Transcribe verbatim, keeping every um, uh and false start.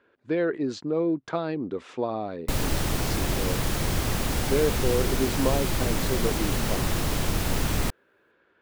There is no time to fly, Señor. Therefore, it is my counsel that we fly.